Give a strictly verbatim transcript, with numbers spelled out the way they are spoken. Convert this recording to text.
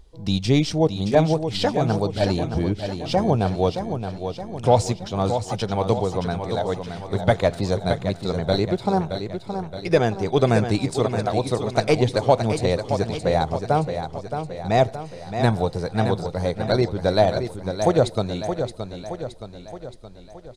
dé dzsé is volt, minden volt, és sehol nem volt belépő, sehol nem volt klasszikusan, az csak nem a dobozba mentél le, hogy, hogy be kellett fizetned, mit tudom, hogy belépőt, hanem ide mentél, oda mentél, itt szórakoztál, ott szórakoztál, egy este hat-nyolc helyet fizetésbe járhattál, mert nem volt ez a helyeknek belépő, de lehetett fogyasztani, fogyasztani, fogyasztani, fogyasztani, fogyasztani.